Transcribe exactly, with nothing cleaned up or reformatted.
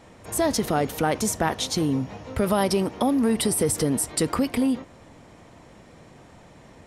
Certified Flight Dispatch Team, providing en route assistance to quickly